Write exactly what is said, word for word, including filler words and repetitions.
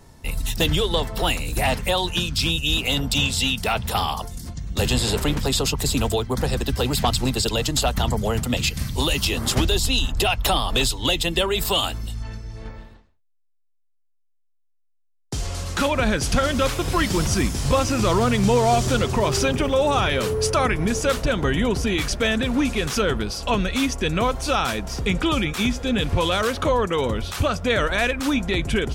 then you'll love playing at legend dot com. Legends is a free-to-play social casino. Void where prohibited. Play responsibly. Visit legends dot com for more information. Legends with a Z dot com is legendary fun. Coda has turned up the frequency. Buses are running more often across Central Ohio. Starting this September, you'll see expanded weekend service on the east and north sides, including Eastern and Polaris corridors. Plus, there are added weekday trips